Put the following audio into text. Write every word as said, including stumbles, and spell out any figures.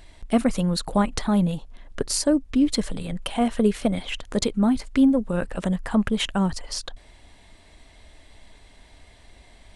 Everything was quite tiny, but so beautifully and carefully finished that it might have been the work of an accomplished artist.